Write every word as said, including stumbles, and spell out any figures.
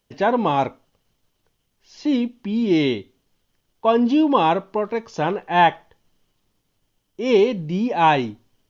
mark, C P A, Consumer Protection Act, A D I,